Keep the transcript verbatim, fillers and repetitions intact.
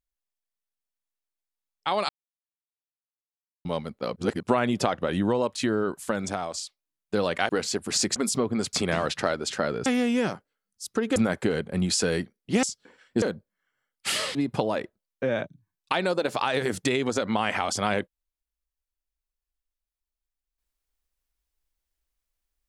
I want a moment though. Like, Brian, you talked about it. You roll up to your friend's house. They're like, I've rested for six. I've been smoking this fifteen hours. Try this. Try this. Yeah, yeah, yeah. It's pretty good. Isn't that good? And you say, yes, it's good. Be polite. Yeah. I know that if I if Dave was at my house and I